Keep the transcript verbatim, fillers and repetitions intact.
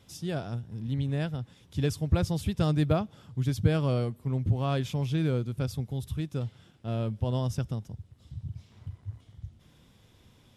liminaires qui laisseront place ensuite à un débat où j'espère euh, que l'on pourra échanger de, de façon construite euh, pendant un certain temps.